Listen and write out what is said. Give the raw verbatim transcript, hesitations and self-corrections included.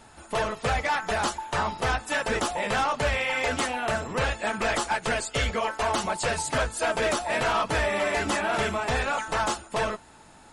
For the flag I die, I'm proud to be in Albania. Red and black, I dress eagle on my chest, good to be in Albania. Keep my head up high for the